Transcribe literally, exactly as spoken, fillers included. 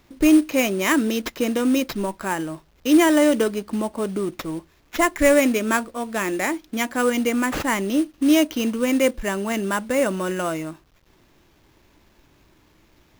Piny Kenya mit kendo mit mokalo. Inyalo yudo gik moko duto. Chakre wende mag oganda nyaka wende masani nie kind wende prang'wen mabeyo moloyo.